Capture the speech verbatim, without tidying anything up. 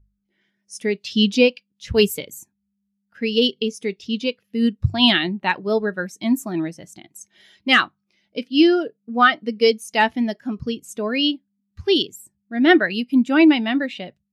Strategic choices. Create a strategic food plan that will reverse insulin resistance. Now, if you want the good stuff and the complete story, please remember you can join my membership